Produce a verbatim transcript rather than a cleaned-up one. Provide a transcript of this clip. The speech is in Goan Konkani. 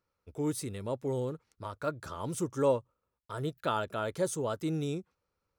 सिनेमा पळोवन म्हाका घाम सुटलो आनी काळकाळख्या सुवातींनी